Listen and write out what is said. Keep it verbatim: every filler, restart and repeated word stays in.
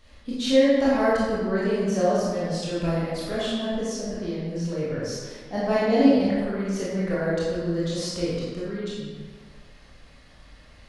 He cheered the heart of the worthy and zealous minister by an expression of his sympathy in his labours, and by many inquiries in regard to the religious state of the region.